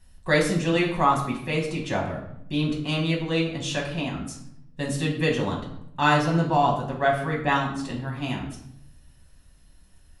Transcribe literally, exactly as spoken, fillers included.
Grace and Julia Crosby faced each other, beamed amiably, and shook hands, then stood vigilant, eyes on the ball that the referee balanced in her hands.